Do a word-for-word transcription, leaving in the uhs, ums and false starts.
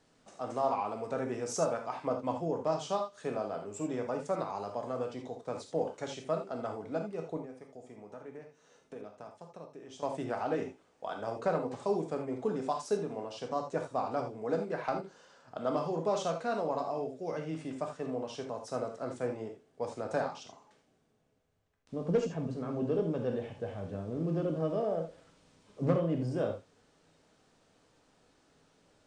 النار على مدربه السابق أحمد ماهور باشا خلال نزوله ضيفا على برنامج كوكتيل سبور، كشفا أنه لم يكن يثق في مدربه طيلة فترة إشرافه عليه، وأنه كان متخوفا من كل فحص للمنشطات يخضع له، ملمحا أن ماهور باشا كان وراء وقوعه في فخ المنشطات سنة ألفين واثني عشر. ما نقدرش نحبس مع مدرب ما دار لي حتى حاجة، المدرب هذا ضرني بزاف.